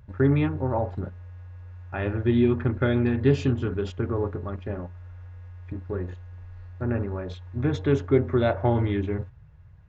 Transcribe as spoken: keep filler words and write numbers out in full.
Premium or Ultimate. I have a video comparing the additions of Vista. Go look at my channel, if you please. But anyways, Vista is good for that home user.